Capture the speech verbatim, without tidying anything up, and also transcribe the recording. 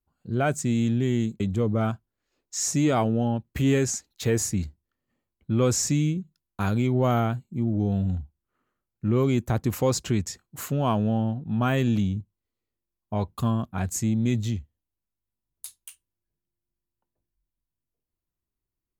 láti ilé ìjọba sí àwọn Piers Chelsea lọ sí àríwá ìwọ̀-oòrùn lórí thirty-fourth Street fún àwọn máìlì ọ̀kan àti méjì.